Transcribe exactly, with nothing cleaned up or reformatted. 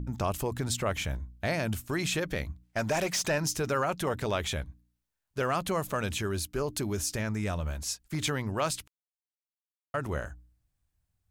and thoughtful construction, and free shipping. And that extends to their outdoor collection. Their outdoor furniture is built to withstand the elements, featuring rust hardware.